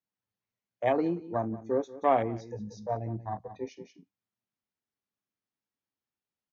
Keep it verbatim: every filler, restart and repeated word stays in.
Ellie won first prize in the spelling competition.